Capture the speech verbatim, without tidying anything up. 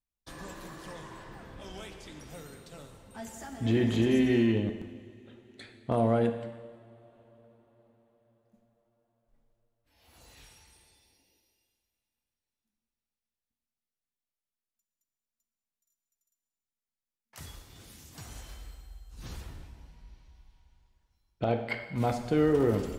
G G. All right. Back master.